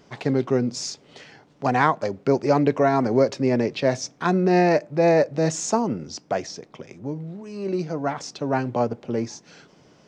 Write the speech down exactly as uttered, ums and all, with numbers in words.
Black immigrants went out, they built the underground, they worked in the N H S, and their, their, their sons, basically, were really harassed around by the police,